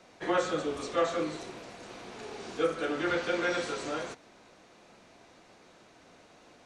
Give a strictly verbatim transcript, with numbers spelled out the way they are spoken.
Questions or discussions? Can we give it ten minutes? That's nice.